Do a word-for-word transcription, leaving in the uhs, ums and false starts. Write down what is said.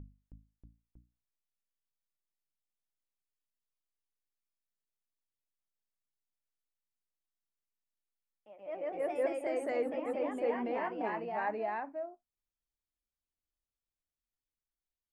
Eu, eu, eu sei, eu sei, eu sei, eu sei, meia variável.